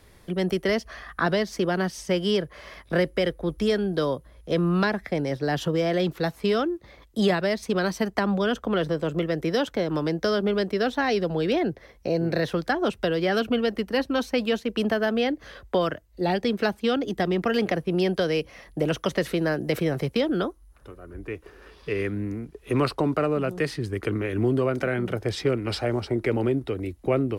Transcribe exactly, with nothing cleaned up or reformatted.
dos mil veintitrés, a ver si van a seguir repercutiendo en márgenes la subida de la inflación y a ver si van a ser tan buenos como los de dos mil veintidós, que de momento dos mil veintidós ha ido muy bien en resultados, pero ya dos mil veintitrés no sé yo si pinta también por la alta inflación y también por el encarecimiento de, de los costes finan- de financiación, ¿no? Totalmente. Eh, hemos comprado la tesis de que el mundo va a entrar en recesión, no sabemos en qué momento ni cuándo